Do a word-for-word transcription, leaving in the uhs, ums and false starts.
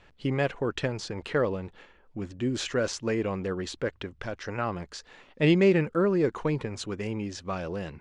He met Hortense and Carolyn, with due stress laid on their respective patronymics, and he made an early acquaintance with Amy's violin.